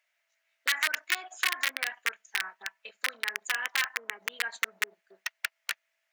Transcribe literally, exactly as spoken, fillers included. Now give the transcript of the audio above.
La fortezza venne rafforzata e fu innalzata una diga sul Bug.